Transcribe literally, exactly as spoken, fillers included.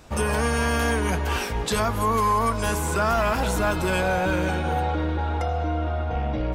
جوون سر زده